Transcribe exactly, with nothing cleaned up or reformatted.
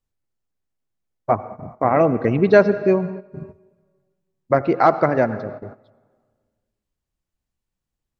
पा, पहाड़ों में कहीं भी जा सकते हो। बाकी आप कहाँ जाना चाहते हो?